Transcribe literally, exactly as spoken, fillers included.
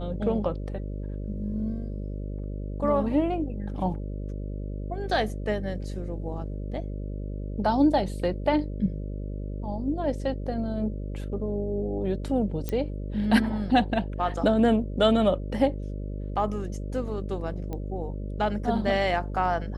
아, 그런 어. 것 같아. 음. 그럼 너무 힐링이야. 어. 혼자 있을 때는 주로 뭐 하는데? 나 혼자 있을 때? 응. 어, 혼자 있을 때는 주로 유튜브 보지? 음, 맞아. 너는, 너는 어때? 나도 유튜브도 많이 보고. 나는 근데 약간